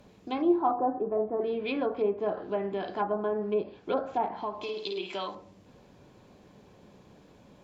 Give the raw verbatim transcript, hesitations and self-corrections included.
Many hawkers eventually relocated when the government made roadside hawking illegal.